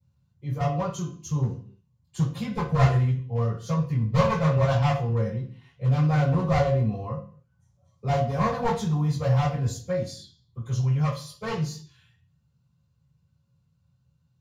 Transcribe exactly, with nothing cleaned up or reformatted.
If I want to to to keep the quality or something better than what I have already, and I'm not a new guy anymore, like the only way to do is by having a space. Because when you have space,